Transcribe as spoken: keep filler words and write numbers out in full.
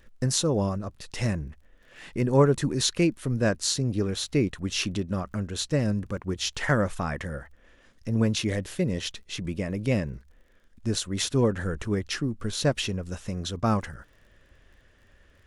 and so on up to ten, in order to escape from that singular state which she did not understand but which terrified her, and when she had finished she began again. This restored her to a true perception of the things about her.